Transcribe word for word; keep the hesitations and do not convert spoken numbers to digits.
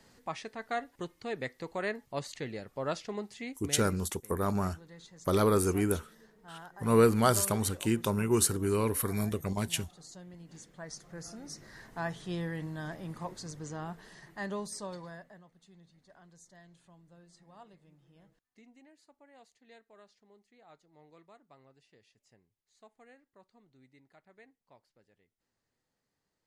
পাশে থাকার প্রত্যয় ব্যক্ত করেন অস্ট্রেলিয়ার পররাষ্ট্রমন্ত্রী। Escuchar nuestro programa Palabras de Vida. Una vez más estamos aquí, tu amigo y servidor Fernando Camacho. তিন দিনের সফরে অস্ট্রেলিয়ার পররাষ্ট্রমন্ত্রী আজ মঙ্গলবার বাংলাদেশে এসেছেন। সফরের প্রথম দুই দিন কাটাবেন কক্সবাজারে।